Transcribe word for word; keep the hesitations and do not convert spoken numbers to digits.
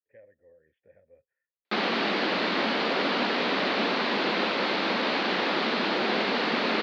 categories to have a